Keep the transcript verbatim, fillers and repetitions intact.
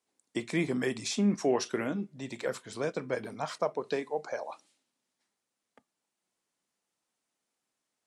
Ik krige medisinen foarskreaun dy't ik efkes letter by de nachtapoteek ophelle.